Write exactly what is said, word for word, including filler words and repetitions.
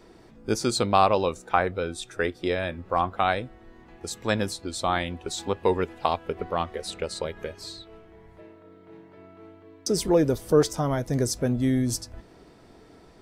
This is a model of Kaiba's trachea and bronchi. The splint is designed to slip over the top of the bronchus just like this. This is really the first time I think it's been used